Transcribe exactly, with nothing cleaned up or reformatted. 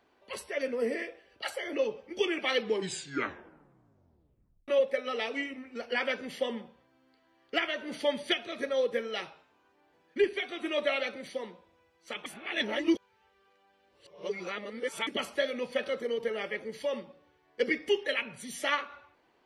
Pasteur non, pasteur non, on connaît pas bon ici. Dans l'hôtel là, oui, là avec une femme. Là avec une femme, fait rentrer dans l'hôtel là. Il fait rentrer dans l'hôtel avec une femme. Ça passe mal là. Oh, il ramène ça. Pasteur nous fait rentrer dans l'hôtel avec une femme. Et puis tout elle a dit ça.